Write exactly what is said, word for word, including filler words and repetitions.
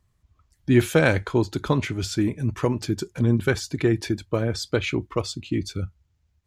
The affair caused a controversy and prompted an investigated by a special prosecutor.